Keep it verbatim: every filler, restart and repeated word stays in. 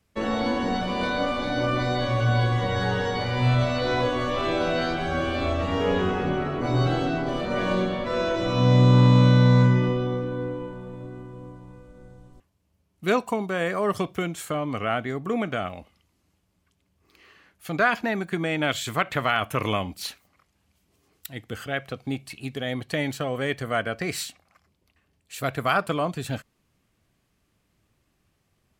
Welkom bij Orgelpunt van Radio Bloemendaal. Vandaag neem ik u mee naar Zwartewaterland. Ik begrijp dat niet iedereen meteen zal weten waar dat is. Zwartewaterland is een